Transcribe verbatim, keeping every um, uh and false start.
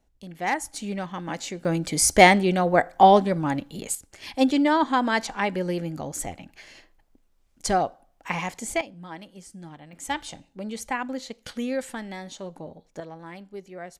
invest, you know how much you're going to spend, you know where all your money is, and you know how much I believe in goal setting. So I have to say, money is not an exception. When you establish a clear financial goal that aligns with your